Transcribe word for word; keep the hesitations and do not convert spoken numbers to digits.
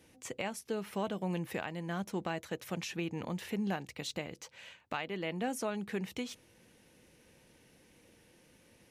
erste Forderungen für einen NATO-Beitritt von Schweden und Finnland gestellt. Beide Länder sollen künftig